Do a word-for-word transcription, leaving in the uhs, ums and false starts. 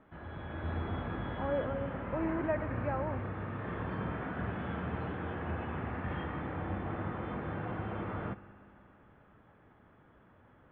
ओए ओए ओए लटक गया वो।